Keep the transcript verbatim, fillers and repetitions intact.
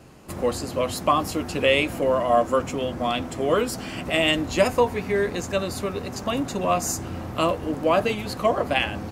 Of course, is our sponsor today for our virtual wine tours, and Jeff over here is going to sort of explain to us uh, why they use Coravin.